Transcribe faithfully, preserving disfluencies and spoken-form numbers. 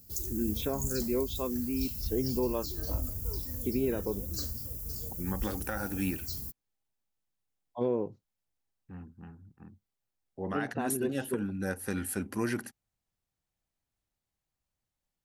الشهر بيوصل ل تسعين دولار، كبيرة برضه. المبلغ بتاعها كبير. اه. مم، مم، مم. ومعاك انت ناس عامل ايه في تانية في الشغل؟ ال في ال في البروجكت؟